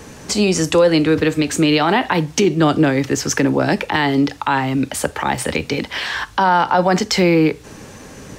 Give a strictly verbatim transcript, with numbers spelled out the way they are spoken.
to use as doily and do a bit of mixed media on it. I did not know if this was going to work, and I'm surprised that it did. Uh, I wanted to